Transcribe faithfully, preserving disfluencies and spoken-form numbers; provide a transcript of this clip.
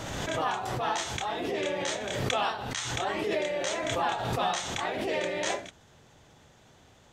Clap, clap, I care. Clap, I care. Clap, clap, I care.